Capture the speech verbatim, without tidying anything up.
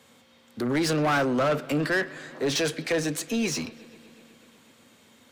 The reason why I love Anchor is just because it's easy.